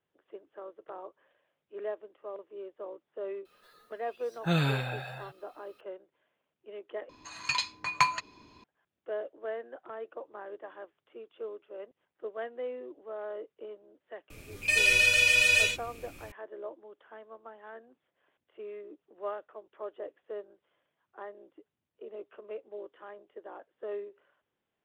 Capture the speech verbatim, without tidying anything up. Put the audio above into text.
since I was about eleven, twelve years old. So whenever an opportunity comes that I can, you know, get... But when I got married, I have two children. But when they were in secondary school, I found that I had a lot more time on my hands to work on projects and, and you know, commit more time to that. So